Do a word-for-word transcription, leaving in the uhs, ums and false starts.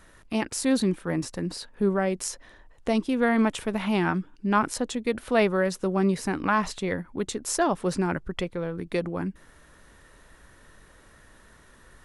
Aunt Susan, for instance, who writes, "Thank you very much for the ham. Not such a good flavor as the one you sent last year, which itself was not a particularly good one."